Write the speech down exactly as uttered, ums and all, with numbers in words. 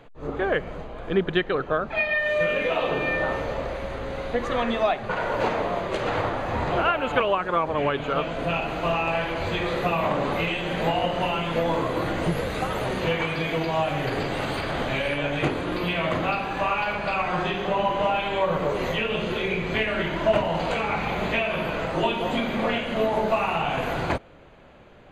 Okay. Any particular car? Pick someone you like. I'm just going to lock it off on a white shot. Top five, six cars in qualifying order. Chicken single line here. And you know, top five cars in qualifying order. Gillis, Barry, Paul, Josh, Kevin. One, two, three, four, five.